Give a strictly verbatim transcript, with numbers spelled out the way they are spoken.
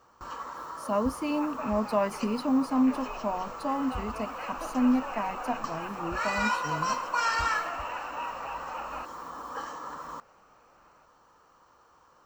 首先，我在此衷心祝賀莊主席及新一屆執委會當選。